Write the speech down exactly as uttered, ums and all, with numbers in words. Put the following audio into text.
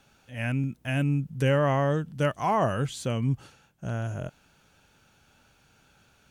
And and there are there are some uh,